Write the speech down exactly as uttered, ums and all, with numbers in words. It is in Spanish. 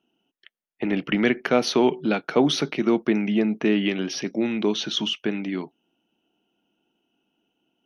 En el primer caso, la causa quedó pendiente y en el segundo se suspendió.